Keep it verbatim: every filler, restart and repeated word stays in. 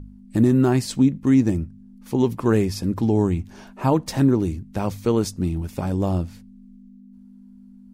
And in thy sweet breathing, full of grace and glory, how tenderly thou fillest me with thy love.